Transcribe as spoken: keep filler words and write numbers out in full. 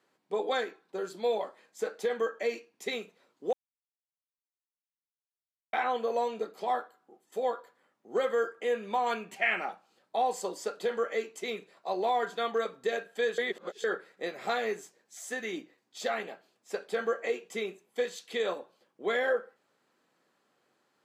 But wait, there's more. September eighteenth, found along the Clark Fork River in Montana. Also, September eighteenth, a large number of dead fish in Haiz City, China. September eighteenth, fish kill. Where?